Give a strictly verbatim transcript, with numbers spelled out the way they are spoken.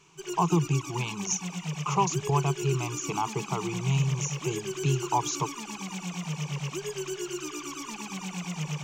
Other big wins. Cross-border payments in Africa remains a big obstacle.